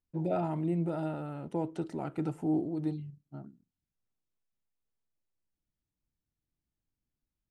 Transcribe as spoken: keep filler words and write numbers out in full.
بقى عاملين بقى تقعد تطلع كده فوق ودنيا.